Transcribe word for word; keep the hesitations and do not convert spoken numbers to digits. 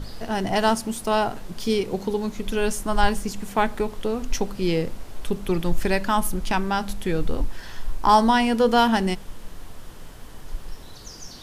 Hani Erasmus'taki okulumun kültür arasında neredeyse hiçbir fark yoktu. Çok iyi tutturdum. Frekans mükemmel tutuyordu. Almanya'da da hani